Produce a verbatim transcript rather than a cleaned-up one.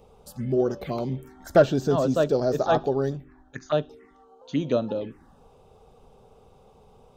more to come, especially since no, he like, still has the like, Aqua Ring. It's like T Gundam.